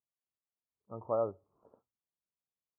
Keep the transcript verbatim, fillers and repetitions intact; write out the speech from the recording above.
Incroyable.